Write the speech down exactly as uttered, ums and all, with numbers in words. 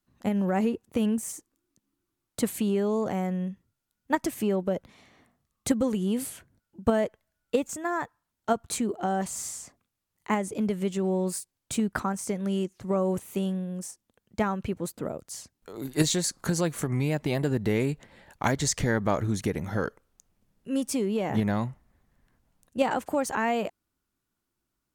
and right things to feel and not to feel, but to believe. But it's not up to us as individuals to constantly throw things down people's throats. It's just because, like, for me, at the end of the day, I just care about who's getting hurt. Me too, yeah. You know? Yeah, of course, I